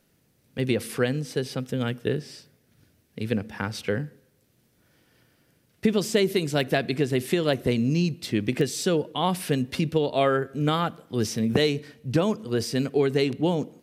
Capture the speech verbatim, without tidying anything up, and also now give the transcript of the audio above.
Maybe a friend says something like this, even a pastor. People say things like that because they feel like they need to, because so often people are not listening. They don't listen or they won't